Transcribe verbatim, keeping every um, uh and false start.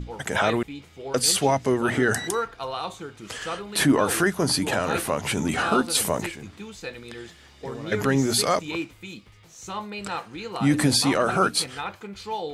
or okay, how do we, let's swap over here work allows her to, suddenly to our frequency counter function, the Hertz function. Or I bring this up, feet. Some may not realize you can see our Hertz.